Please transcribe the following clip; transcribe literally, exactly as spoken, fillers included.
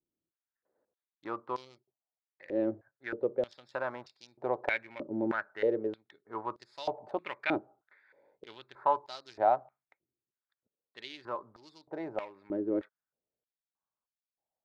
E eu tô, é, eu tô pensando seriamente em trocar de uma, uma matéria mesmo. Que eu vou ter falta. Se eu trocar, eu vou ter faltado já três, au- duas ou três aulas, mas eu acho